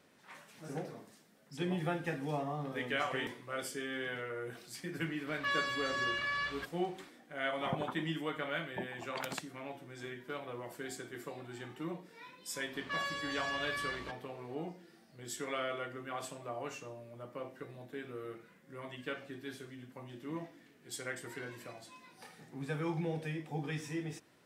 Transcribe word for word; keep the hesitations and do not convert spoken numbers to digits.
C'est bon. deux mille vingt-quatre voix. Hein, d'écart, oui. Bah, c'est euh, deux mille vingt-quatre voix de, de trop. Euh, on a remonté mille voix quand même, et je remercie vraiment tous mes électeurs d'avoir fait cet effort au deuxième tour. Ça a été particulièrement net sur les cantons ruraux, mais sur l'agglomération la, de La Roche, on n'a pas pu remonter le, le handicap qui était celui du premier tour, et c'est là que se fait la différence. Vous avez augmenté, progressé, mais